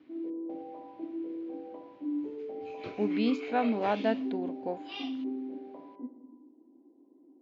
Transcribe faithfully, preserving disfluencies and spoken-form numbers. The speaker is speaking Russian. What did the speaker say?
убийство младотурков.